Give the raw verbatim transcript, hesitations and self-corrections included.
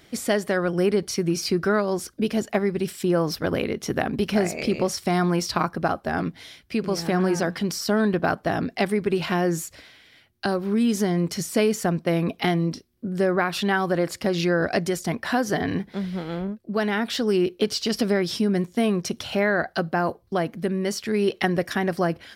says they're related to these two girls because everybody feels related to them, because right. people's families talk about them. People's yeah. families are concerned about them. Everybody has a reason to say something, and the rationale that it's because you're a distant cousin, mm-hmm. when actually it's just a very human thing to care about like the mystery and the kind of like